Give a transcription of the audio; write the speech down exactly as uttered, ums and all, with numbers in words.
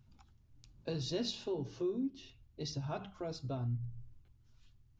A zestful food is the hot cross bun.